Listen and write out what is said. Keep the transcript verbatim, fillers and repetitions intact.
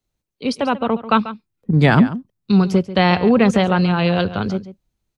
ystäväporukka. Ja. Mutta sitten Uuden-Seelannin ajoilta on sitten